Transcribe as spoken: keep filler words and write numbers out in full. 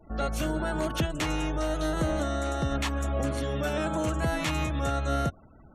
Tatume murchandi mana, uzme munai mana.